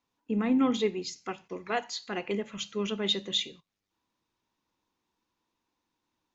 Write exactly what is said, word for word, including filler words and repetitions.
I mai no els he vist pertorbats per aquella fastuosa vegetació.